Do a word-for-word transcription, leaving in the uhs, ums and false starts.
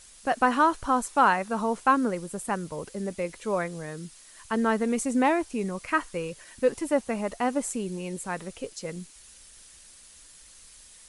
But by half past five the whole family was assembled in the big drawing-room, and neither Missus Merrithew nor Cathy looked as if they had ever seen the inside of a kitchen.